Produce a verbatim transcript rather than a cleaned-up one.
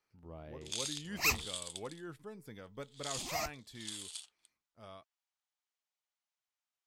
Right. What, what do you think of? What do your friends think of? But but I was trying to uh,